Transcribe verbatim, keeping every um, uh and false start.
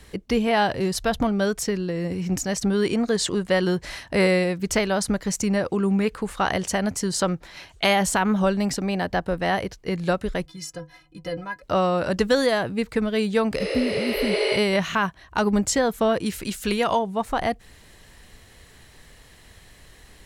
det her øh, spørgsmål med til øh, hendes næste møde i Indenrigsudvalget. Øh, vi taler også med Christina Olumeko fra Alternativet, som er af samme holdning, som mener, at der bør være et, et lobbyregister i Danmark. Og, og det ved jeg, Vibeke Marie Jung øh, har argumenteret for i, i flere år. Hvorfor er